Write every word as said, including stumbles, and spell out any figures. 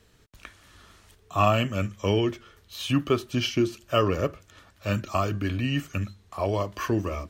I'm an old superstitious Arab, and I believe in our proverb.